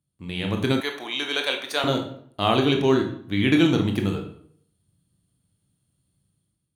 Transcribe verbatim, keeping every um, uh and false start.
നിയമത്തിനൊക്കെ പുല്ലുവില കൽപ്പിച്ചാണ് ആളുകൾ ഇപ്പോൾ വീടുകൾ നിർമ്മിക്കുന്നത്.